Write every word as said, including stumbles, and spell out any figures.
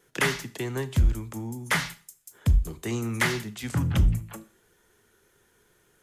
Preto e pena de urubu, não tenho medo de voodoo.